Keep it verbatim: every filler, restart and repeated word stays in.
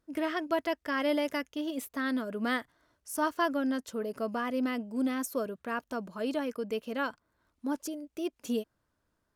ग्राहकबाट कार्यालयका केही स्थानहरूमा सफा गर्न छोडेको बारेमा गुनासोहरू प्राप्त भइरहेको देखेर म चिन्तित थिएँ।